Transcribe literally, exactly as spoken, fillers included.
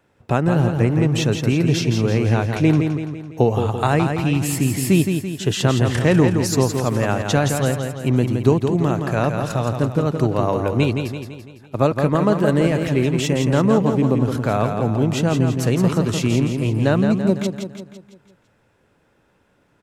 הפאנל הבין-ממשלתי לשינויי האקלים, או ה-איי פי סי סי, ששם החלו בסוף המאה ה-תשע עשרה עם מדידות ומעקב אחר הטמפרטורה העולמית. אבל כמה מדעני אקלים שאינם מעורבים במחקר אומרים שהממצאים החדשים אינם מתנגשים